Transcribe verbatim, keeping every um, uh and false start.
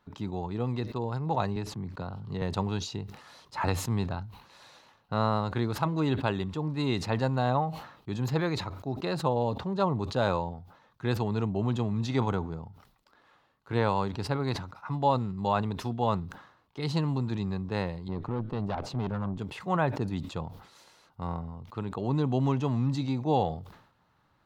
느끼고 이런 게 또 행복 아니겠습니까? 예, 정순 씨 잘했습니다. 어, 그리고 삼구일팔 님 쫑디 잘 잤나요? 요즘 새벽에 자꾸 깨서 통잠을 못 자요. 그래서 오늘은 몸을 좀 움직여 보려고요. 그래요. 이렇게 새벽에 한 번 뭐 아니면 두 번 깨시는 분들이 있는데 예, 그럴 때 이제 아침에 일어나면 좀 피곤할 때도 있죠. 어, 그러니까 오늘 몸을 좀 움직이고